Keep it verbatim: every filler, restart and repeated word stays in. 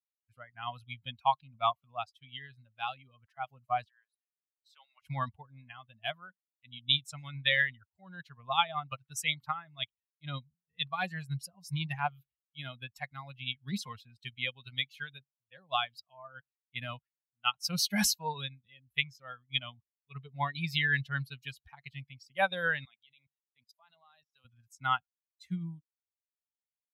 right now, as we've been talking about for the last two years, and the value of a travel advisor is so much more important now than ever, and you need someone there in your corner to rely on, but at the same time, like, you know, advisors themselves need to have, you know, the technology resources to be able to make sure that their lives are, you know, not so stressful, and, and things are, you know, a little bit more easier in terms of just packaging things together and like getting things finalized so that it's not too